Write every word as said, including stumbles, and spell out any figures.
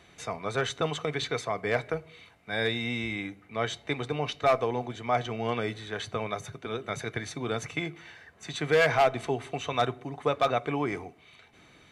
Nós já estamos com a investigação aberta, né, e nós temos demonstrado ao longo de mais de um ano aí de gestão na Secretaria, na Secretaria de Segurança que, se tiver errado e for funcionário público, vai pagar pelo erro.